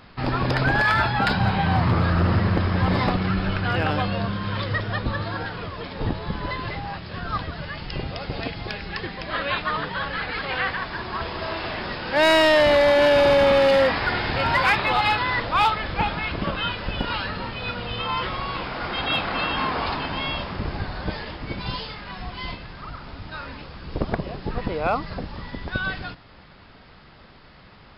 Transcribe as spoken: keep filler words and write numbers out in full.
What the hell?